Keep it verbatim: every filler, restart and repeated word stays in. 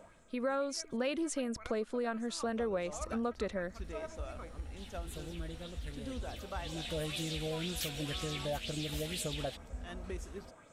He rose, laid his hands playfully on her slender waist, and looked at her. Today, so I'm in town to, to do that, to buy that. And basically,